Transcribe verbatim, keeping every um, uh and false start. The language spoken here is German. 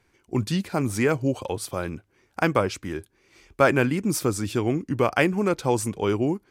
Und die kann sehr hoch ausfallen. Ein Beispiel: Bei einer Lebensversicherung über hunderttausend Euro